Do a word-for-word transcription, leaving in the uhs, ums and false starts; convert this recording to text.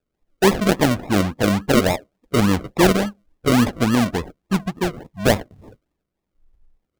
Es una canción cantada en euskera con instrumentos típicos vascos.